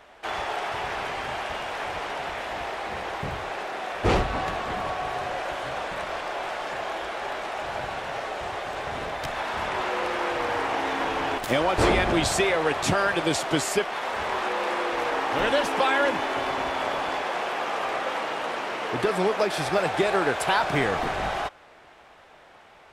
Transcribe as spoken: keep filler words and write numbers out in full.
And once again, we see a return to the specific. Look at this, Byron. It doesn't look like she's going to get her to tap here.